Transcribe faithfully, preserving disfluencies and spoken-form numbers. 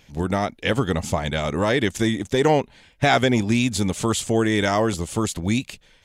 we're not ever going to find out, right? If they if they don't have any leads in the first forty-eight hours, the first week,